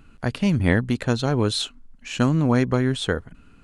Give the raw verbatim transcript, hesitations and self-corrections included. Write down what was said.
I came here because I was shown the way by your servant.